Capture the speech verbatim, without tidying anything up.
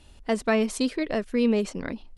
as by a secret of Freemasonry.